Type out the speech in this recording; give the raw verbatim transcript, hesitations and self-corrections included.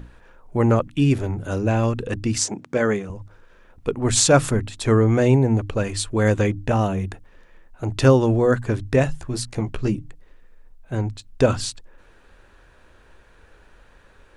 were not even allowed a decent burial, but were suffered to remain in the place where they died until the work of death was complete, and dust